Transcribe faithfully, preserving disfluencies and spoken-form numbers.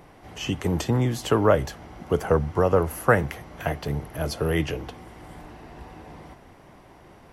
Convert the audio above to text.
She continues to write, with her brother Frank acting as her agent.